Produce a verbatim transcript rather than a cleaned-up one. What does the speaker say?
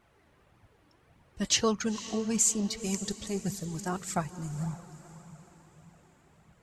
The children always seemed to be able to play with them without frightening them.